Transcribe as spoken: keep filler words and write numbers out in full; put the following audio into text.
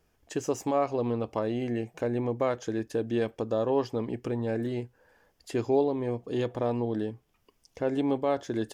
Ці са смаглымі напаілі, калі мы бачылі цябе падарожным і прынялі, ці голымі і апранулі. Калі мы бачылі